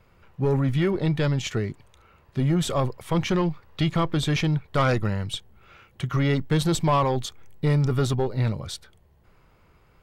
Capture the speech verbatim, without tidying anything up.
We'll review and demonstrate the use of functional decomposition diagrams to create business models in the Visible Analyst.